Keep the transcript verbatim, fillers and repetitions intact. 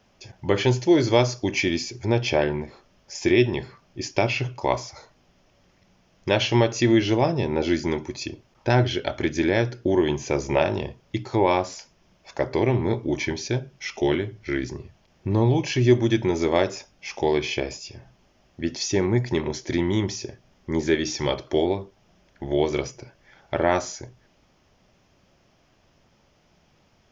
Большинство из вас учились в начальных, средних и старших классах. Наши мотивы и желания на жизненном пути также определяют уровень сознания и класс, в котором мы учимся в школе жизни. Но лучше ее будет называть школой счастья. Ведь все мы к нему стремимся, независимо от пола, возраста, расы.